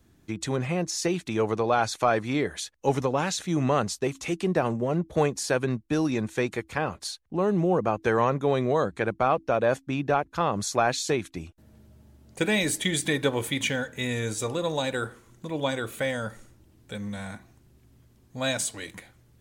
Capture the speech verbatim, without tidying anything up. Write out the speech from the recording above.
to enhance safety over the last five years. Over the last few months, they've taken down one point seven billion fake accounts. Learn more about their ongoing work at about.fb.com slash safety. Today's Tuesday double feature is a little lighter, little lighter fare than uh, last week.